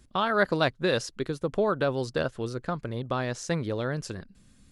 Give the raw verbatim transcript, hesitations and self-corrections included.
I recollect this because the poor devil's death was accompanied by a singular incident.